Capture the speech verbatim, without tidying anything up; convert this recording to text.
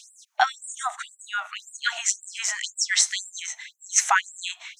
Uh, you know, you know, he's he's interesting. He's he's funny.